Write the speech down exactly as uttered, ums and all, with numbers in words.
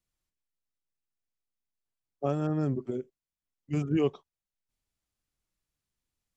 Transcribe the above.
Aynen aynen böyle. Gözü yok.